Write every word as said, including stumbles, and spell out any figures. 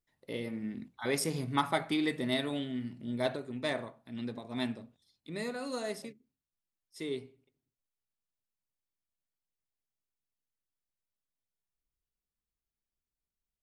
Eh, a veces es más factible tener un, un gato que un perro en un departamento. Y me dio la duda de decir, sí,